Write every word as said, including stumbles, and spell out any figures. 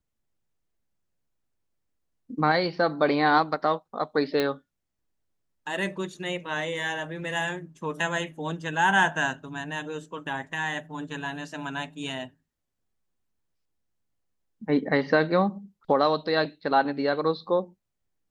भाई सब बढ़िया। आप बताओ, आप कैसे हो? अरे कुछ नहीं भाई यार, अभी मेरा छोटा भाई फोन चला रहा था तो मैंने अभी उसको डांटा है, फोन चलाने से मना किया है। भाई ऐसा क्यों? थोड़ा बहुत तो यार चलाने दिया करो उसको।